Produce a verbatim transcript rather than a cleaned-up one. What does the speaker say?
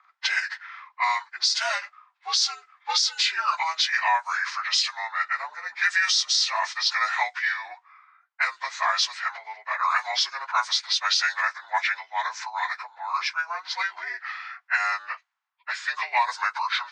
Dick, um, instead, listen, listen to your Auntie Aubrey for just a moment, and I'm gonna give you some stuff that's gonna help you empathize with him a little better. I'm also gonna preface this by saying that I've been watching a lot of Veronica Mars reruns lately, and I think a lot of my Bertram